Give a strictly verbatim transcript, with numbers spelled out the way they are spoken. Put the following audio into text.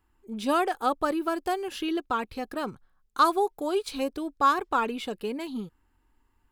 જડ અપરિવર્તનશીલ પાઠ્યક્રમ આવો કોઈ જ હેતુ પાર પાડી શકે નહીં.